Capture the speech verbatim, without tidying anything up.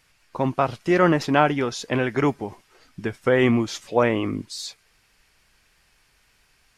Compartieron escenarios en el grupo The Famous Flames.